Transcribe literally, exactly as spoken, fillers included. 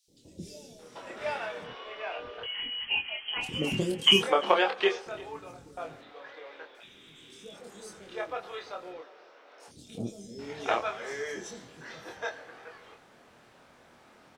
Ma première question. Qui a pas trouvé ça drôle? Ah.